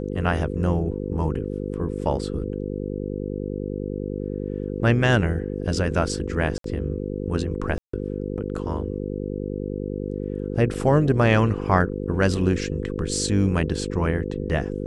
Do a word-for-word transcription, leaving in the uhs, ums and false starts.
and I have no motive for falsehood. My manner, as I thus addressed him, was impressive but calm. I had formed in my own heart a resolution to pursue my destroyer to death,